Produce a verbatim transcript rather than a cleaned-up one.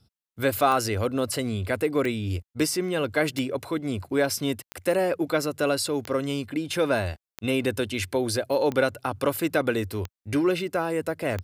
Ve fázi hodnocení kategorií by si měl každý obchodník ujasnit, které ukazatele jsou pro něj klíčové. Nejde totiž pouze o obrat a profitabilitu. Důležitá je také